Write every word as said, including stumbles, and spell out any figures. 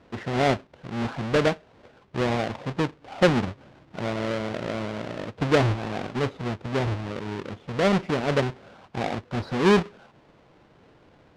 إشارات محددة وخطوط حمر تجاه مصر وتجاه السودان في عدم التصعيد